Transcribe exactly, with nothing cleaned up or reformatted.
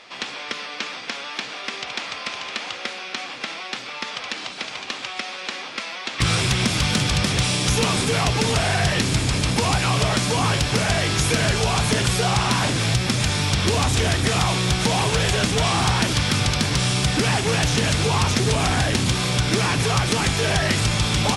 Still believe, but others like me see what's inside. Lost can go for reasons why, and wishes washed away. At times like these